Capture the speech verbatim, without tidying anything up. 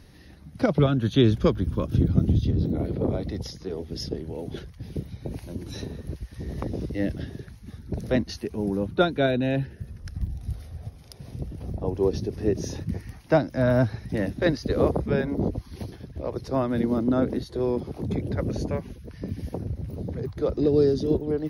A couple of hundred years, probably quite a few hundred years ago, but I did steal the seawall. And yeah, fenced it all off. Don't go in there. Old oyster pits. Don't, uh, yeah, fenced it off, and by the time anyone noticed or kicked up the stuff, it got lawyers or anything.